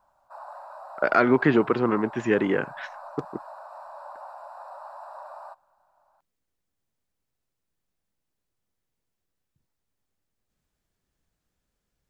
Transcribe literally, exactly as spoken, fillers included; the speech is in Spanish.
A- Algo que yo personalmente sí haría.